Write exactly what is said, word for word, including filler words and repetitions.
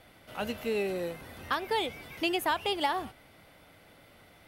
அதுக்கு அங்கிள் நீங்க சாப்பிட்டீங்களா?